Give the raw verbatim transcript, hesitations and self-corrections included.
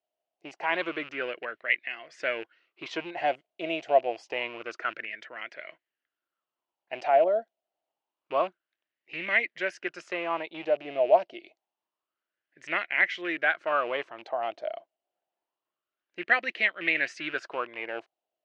He's kind of a big deal at work right now, so he shouldn't have any trouble staying with his company in Toronto. And Tyler? Well, he might just get to stay on at U W-Milwaukee. It's not actually that far away from Toronto. He probably can't remain a Stevas coordinator